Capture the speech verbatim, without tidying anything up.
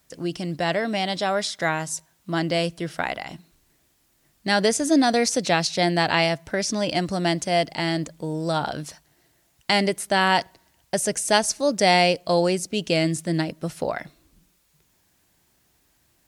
we can better manage our stress Monday through Friday. Now, this is another suggestion that I have personally implemented and love, and it's that a successful day always begins the night before.